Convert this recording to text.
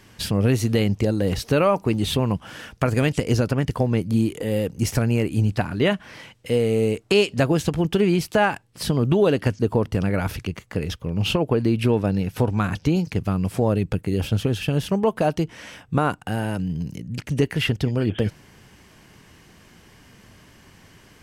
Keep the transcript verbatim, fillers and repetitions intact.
sono residenti all'estero, quindi sono praticamente esattamente come gli, eh, gli stranieri in Italia, eh, e da questo punto di vista sono due le, le corti anagrafiche che crescono, non solo quelle dei giovani formati che vanno fuori perché gli ascensori sociali sono bloccati, ma ehm, del crescente numero di pensionati.